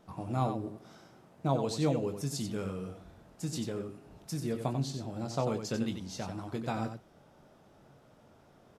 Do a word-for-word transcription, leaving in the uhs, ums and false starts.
好，那我那我是用我自己的自己的自己的方式，好，那稍微整理一下，然后跟大家